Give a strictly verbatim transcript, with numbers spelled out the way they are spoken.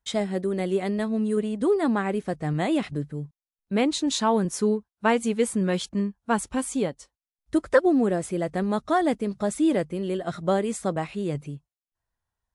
يشاهدون لأنهم يريدون معرفة ما يحدث. Menschen schauen zu, weil sie wissen möchten, was passiert. تكتب مراسلة مقالة قصيرة للأخبار الصباحية.